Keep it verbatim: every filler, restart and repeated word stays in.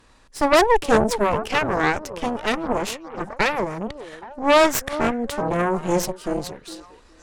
So when the kings were in Camelot, King Anguish of Ireland was come to know his accusers.